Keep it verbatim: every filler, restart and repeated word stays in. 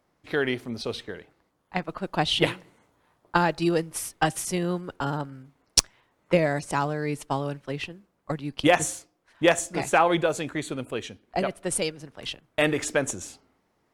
Security from the Social Security. I have a quick question. Yeah. Uh, do you ins- assume um, their salaries follow inflation, or do you keep? Yes. This? Yes. Okay. The salary does increase with inflation. And yep. It's the same as inflation. And expenses.